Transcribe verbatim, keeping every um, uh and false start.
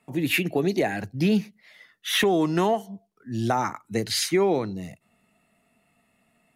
quindi cinque miliardi sono la versione